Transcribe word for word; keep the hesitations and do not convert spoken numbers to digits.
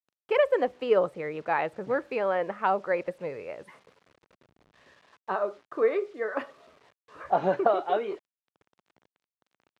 Get us in the feels here, you guys, because we're feeling how great this movie is. Uh, Queen, you're... uh, I mean,